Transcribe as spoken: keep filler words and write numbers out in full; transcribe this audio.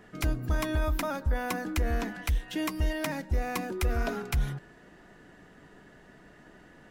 Took my love for granted, treat me like that, babe.